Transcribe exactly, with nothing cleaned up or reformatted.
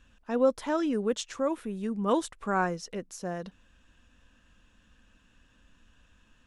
"I will tell you which trophy you most prize," it said.